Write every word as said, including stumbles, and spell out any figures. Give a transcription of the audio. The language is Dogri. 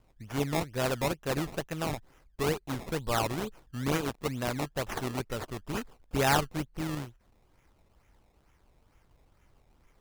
जे मैं गड़बड़ करी सकना तो इस बारी मैं एक नवी तफसीली प्रस्तुति तैयार की।